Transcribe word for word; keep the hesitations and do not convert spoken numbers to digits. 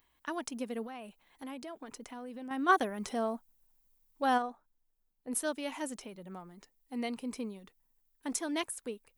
I want to give it away, and I don't want to tell even my mother until... Well... And Sylvia hesitated a moment, and then continued. Until next week,